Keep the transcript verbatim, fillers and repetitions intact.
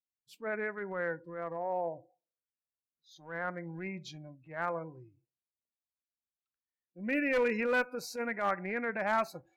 spread everywhere throughout all the surrounding region of Galilee. Immediately he left the synagogue and he entered the house of